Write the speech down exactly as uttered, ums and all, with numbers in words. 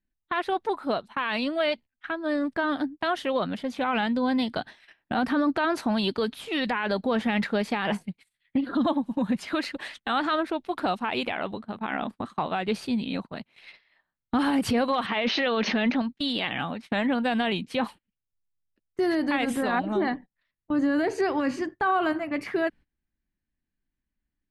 他说不可怕，因为他们刚当时我们是去奥兰多那个，然后他们刚从一个巨大的过山车下来，然后我就说，然后他们说不可怕，一点都不可怕，然后我好吧，就信你一回啊，结果还是我全程闭眼，然后全程在那里叫，对对对对对，而且我觉得是我是到了那个车。